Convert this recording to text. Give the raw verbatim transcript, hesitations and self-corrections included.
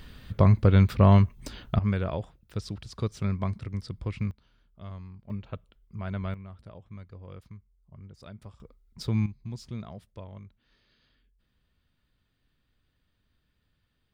Bank bei den Frauen haben wir da auch versucht, das kurz von den Bankdrücken zu pushen ähm, und hat meiner Meinung nach da auch immer geholfen. Und das einfach zum Muskeln aufbauen